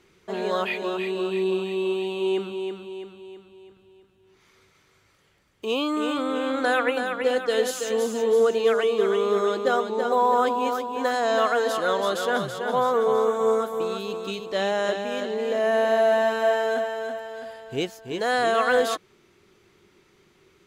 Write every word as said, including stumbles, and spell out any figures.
الرحيم إن عدة الشهور عند الله اثنا عشر شهرا في كتاب الله اثنا عشر